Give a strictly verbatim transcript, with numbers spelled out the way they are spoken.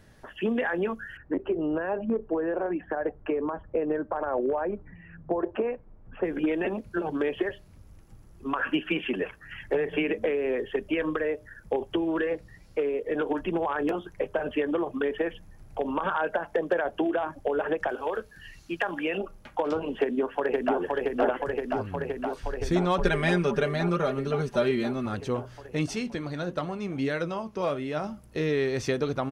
a fin de año de que nadie puede realizar quemas en el Paraguay porque se vienen los meses más difíciles, es decir, eh, septiembre, octubre, eh, en los últimos años están siendo los meses con más altas temperaturas, olas de calor y también con los incendios forestales, forestales, forestales, forestales, forestales. Sí, no, tremendo, tremendo realmente lo que se está viviendo, Nacho. E insisto, imagínate, estamos en invierno todavía, eh, es cierto que estamos